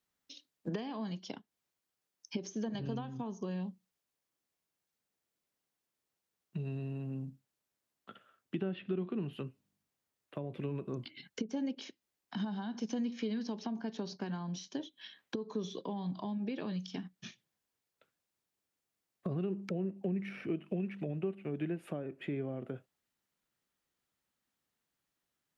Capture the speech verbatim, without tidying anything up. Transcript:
D on iki. Hepsi de ne hmm. kadar fazla ya. Hmm. Bir daha şıkları okur musun? Tam hatırlamadım. Titanic, haha, Titanic filmi toplam kaç Oscar almıştır? dokuz, on, on bir, on iki. Sanırım on, on üç, on üç mü on dört mü ödüle sahip şeyi vardı.